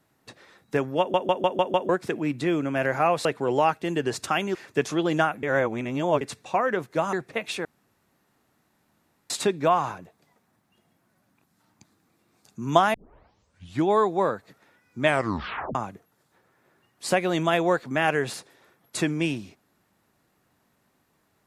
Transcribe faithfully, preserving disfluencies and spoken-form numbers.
that what what what what what work that we do, no matter how it's like we're locked into this tiny, that's really not there. We know it's part of God's picture. It's to God. My, your work matters to God. Secondly, my work matters to me.